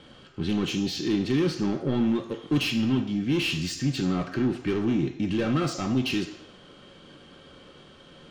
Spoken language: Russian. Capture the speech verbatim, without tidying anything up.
Вадим очень интересно. Он очень многие вещи действительно открыл впервые. И для нас, а мы через...